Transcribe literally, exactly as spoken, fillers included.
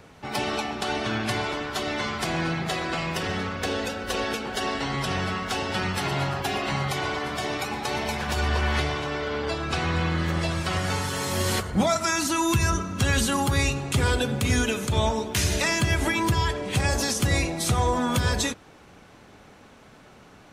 Well, there's a will, there's a way, kind of beautiful, and every night has a state so magic.